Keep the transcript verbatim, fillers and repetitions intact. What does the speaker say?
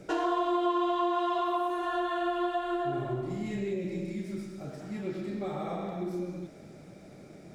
Diejenigen, die dieses als ihre Stimme haben müssen,